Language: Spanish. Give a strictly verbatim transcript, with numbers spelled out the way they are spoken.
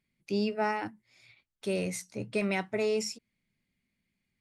activa, que, este, que me aprecie.